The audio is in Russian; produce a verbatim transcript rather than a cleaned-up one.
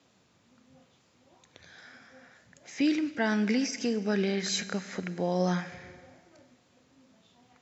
фильм про английских болельщиков футбола